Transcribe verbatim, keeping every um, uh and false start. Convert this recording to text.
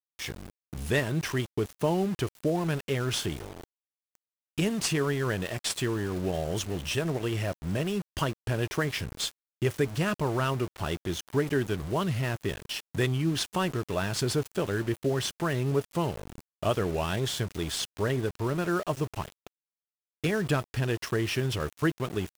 Then treat with foam to form an air seal. Interior and exterior walls will generally have many pipe penetrations. If the gap around a pipe is greater than one half inch, then use fiberglass as a filler before spraying with foam. Otherwise, simply spray the perimeter of the pipe. Air duct penetrations are frequently